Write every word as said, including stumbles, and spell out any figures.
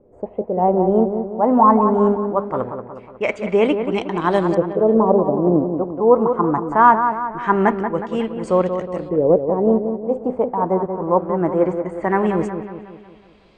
صحة العاملين والمعلمين والطلبة. يأتي ذلك بناء على المذكرة المعروضة من دكتور محمد سعد محمد وكيل وزارة التربية والتعليم لاستيفاء أعداد الطلاب بالمدارس الثانوية.